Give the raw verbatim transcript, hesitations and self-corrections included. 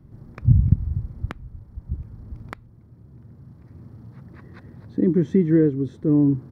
Same procedure as with stone.